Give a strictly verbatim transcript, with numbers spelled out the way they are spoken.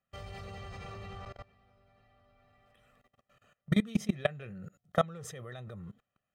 BBC London தமிழோசை வழங்கும்